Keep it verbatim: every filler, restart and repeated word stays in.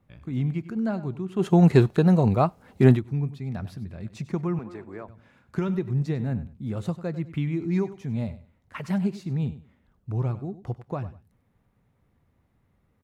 그 임기 끝나고도 소송은 계속되는 건가? 이런 이제 궁금증이 남습니다. 지켜볼 문제고요. 그런데 문제는 이 여섯 가지 비위 의혹 중에 가장 핵심이 뭐라고? 법관.